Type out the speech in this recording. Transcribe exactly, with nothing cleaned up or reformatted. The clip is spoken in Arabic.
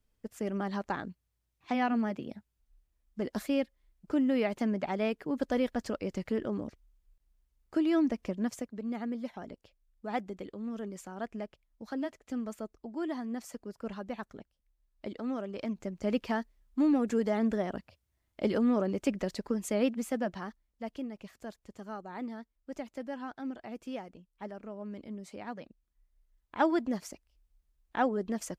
بتصير ما لها طعم، حياة رمادية. بالأخير كله يعتمد عليك وبطريقة رؤيتك للأمور. كل يوم ذكر نفسك بالنعم اللي حولك، وعدد الأمور اللي صارت لك وخلتك تنبسط، وقولها لنفسك واذكرها بعقلك. الأمور اللي أنت تمتلكها مو موجودة عند غيرك، الأمور اللي تقدر تكون سعيد بسببها لكنك اخترت تتغاضى عنها وتعتبرها أمر اعتيادي على الرغم من أنه شيء عظيم. عود نفسك عود نفسك